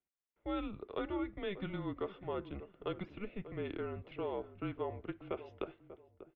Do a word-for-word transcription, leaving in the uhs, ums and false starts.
Well, I'd like make a luach gach maidin, agus rithik mé ar an trá, roimh an bricfeasta.